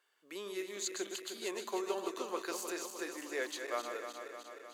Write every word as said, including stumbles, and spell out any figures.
bin yedi yüz kırk iki yeni kovid on dokuz vakası tespit edildiği açıklandı.